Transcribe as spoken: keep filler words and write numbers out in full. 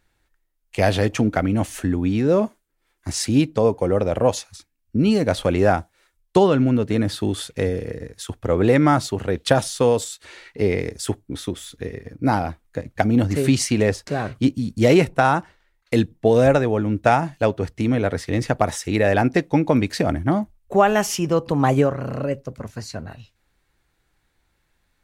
que haya hecho un camino fluido, así, todo color de rosas. Ni de casualidad. Todo el mundo tiene sus, eh, sus problemas, sus rechazos, eh, sus, sus eh, nada, caminos sí, difíciles. Claro. Y, y, y ahí está el poder de voluntad, la autoestima y la resiliencia para seguir adelante con convicciones, ¿no? ¿Cuál ha sido tu mayor reto profesional?